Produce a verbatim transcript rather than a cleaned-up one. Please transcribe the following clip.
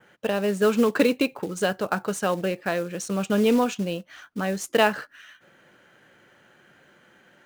práve zožnú kritiku za to, ako sa obliekajú, že sú možno nemožní, majú strach.